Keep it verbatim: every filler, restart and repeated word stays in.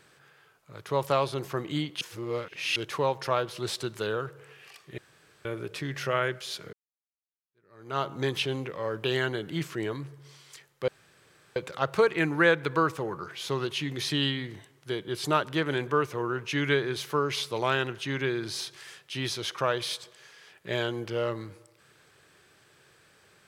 Uh, twelve thousand from each of uh, the twelve tribes listed there. Uh, the two tribes that are not mentioned are Dan and Ephraim. But, but I put in red the birth order so that you can see that it's not given in birth order. Judah is first. The Lion of Judah is Jesus Christ. And um,